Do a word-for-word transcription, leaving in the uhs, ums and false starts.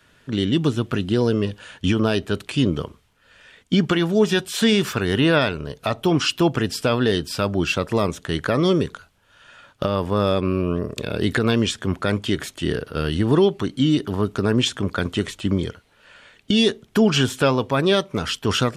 либо за пределами United Kingdom. И привозят цифры реальные о том, что представляет собой шотландская экономика в экономическом контексте Европы и в экономическом контексте мира. И тут же стало понятно, что